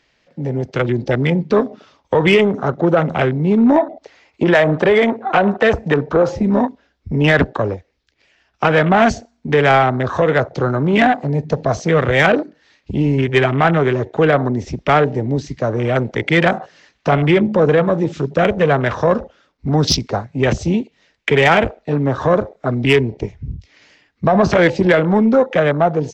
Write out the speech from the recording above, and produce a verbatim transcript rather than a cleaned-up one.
de nuestro ayuntamiento, o bien acudan al mismo y la entreguen antes del próximo miércoles. Además de la mejor gastronomía en este paseo real y de la mano de la Escuela Municipal de Música de Antequera, también podremos disfrutar de la mejor música y así crear el mejor ambiente. Vamos a decirle al mundo que además del